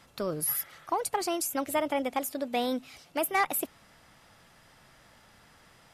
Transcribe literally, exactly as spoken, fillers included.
Conte pra gente, se não quiser entrar em detalhes, tudo bem. Mas né, esse